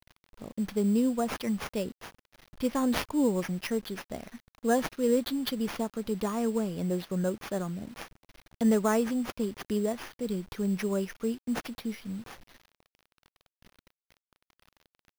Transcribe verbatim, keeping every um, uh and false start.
into the new western states, to found schools and churches there, lest religion should be suffered to die away in those remote settlements, and the rising states be less fitted to enjoy free institutions